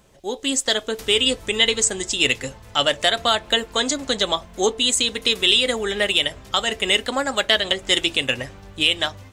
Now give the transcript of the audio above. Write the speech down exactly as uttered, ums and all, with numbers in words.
OPS தரப்பு பெரிய பின்னடைவு சந்திச்சு இருக்கு. அவர் தரப்பு ஆட்கள் கொஞ்சம் கொஞ்சமா ஓபிஎஸ்ஐ விட்டு வெளியேற உள்ளனர் என அவருக்கு நெருக்கமான வட்டாரங்கள் தெரிவிக்கின்றன. ஏன்னா